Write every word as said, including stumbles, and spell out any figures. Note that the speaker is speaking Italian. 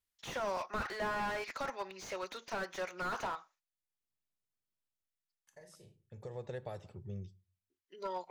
Ciao, ma la- il corvo mi insegue tutta la giornata? Eh sì, è un corvo telepatico, quindi. No,